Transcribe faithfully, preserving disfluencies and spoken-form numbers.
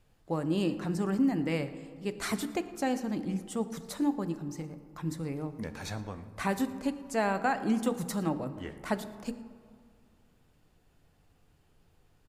원이 감소를 했는데 이게 다주택자에서는 일조 구천억 원이 감소, 감소해요. 네, 다시 한번. 다주택자가 일조 구천억 원. 예. 다주택